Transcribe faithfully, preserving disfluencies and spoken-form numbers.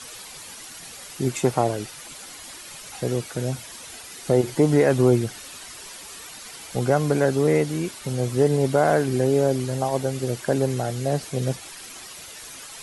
يكشف عليا. حلو الكلام. فيكتب لي ادوية، وجنب الادوية دي ينزلني بقى اللي هي اللي انا اقعد انزل اتكلم مع الناس والناس